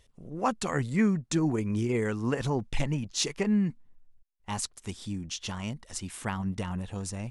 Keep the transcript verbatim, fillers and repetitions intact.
"What are you doing here, little penny chicken?" asked the huge giant as he frowned down at Jose.